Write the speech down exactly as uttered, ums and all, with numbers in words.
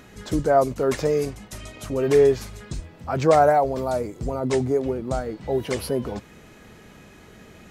two thousand thirteen, that's what it is. I dry that one like when I go get with like Ocho Cinco.